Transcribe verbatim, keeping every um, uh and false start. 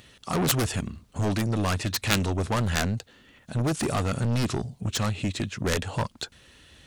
I was with him, holding the lighted candle with one hand, and with the other a needle which I heated red hot.